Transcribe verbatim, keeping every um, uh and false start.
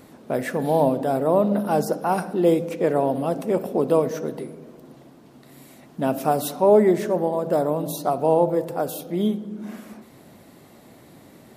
و شما در آن از اهل کرامت خدا شدید. نفسهای شما در آن ثواب تسبیح